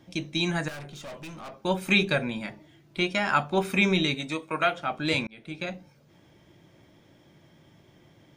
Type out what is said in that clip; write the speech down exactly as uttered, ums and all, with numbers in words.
कि तीन हजार की शॉपिंग आपको फ्री करनी है, ठीक है, आपको फ्री मिलेगी जो प्रोडक्ट आप लेंगे, ठीक है।